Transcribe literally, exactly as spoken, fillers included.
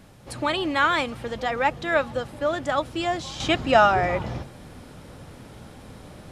twenty-nine for the director of the Philadelphia Shipyard.